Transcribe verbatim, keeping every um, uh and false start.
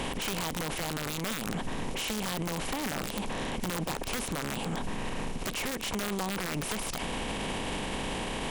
She had no family name. She had no family, no baptismal name. The church no longer existed.